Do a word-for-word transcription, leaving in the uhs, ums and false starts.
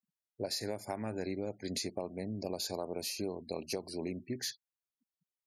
La seva fama deriva principalment de la celebració dels Jocs Olímpics.